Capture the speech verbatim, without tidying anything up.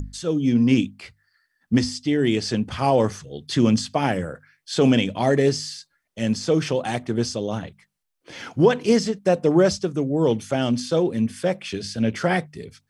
so unique, mysterious, and powerful to inspire so many artists and social activists alike? What is it that the rest of the world found so infectious and attractive